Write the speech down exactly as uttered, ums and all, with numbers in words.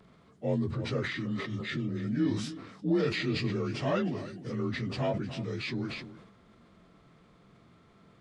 on the protection of children and youth, which is a very timely and urgent topic today, so